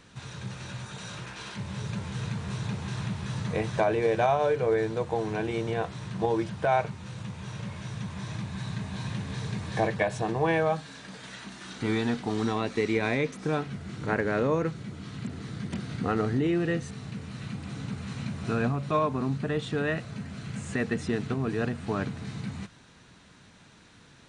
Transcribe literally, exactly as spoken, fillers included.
Está liberado y lo vendo con una línea Movistar. Carcasa nueva. Que viene con una batería extra, cargador, manos libres. Lo dejo todo por un precio de setecientos bolívares fuertes.